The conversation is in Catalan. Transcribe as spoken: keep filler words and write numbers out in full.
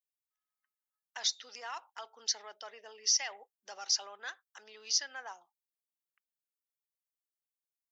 Estudià al Conservatori del Liceu de Barcelona amb Lluïsa Nadal.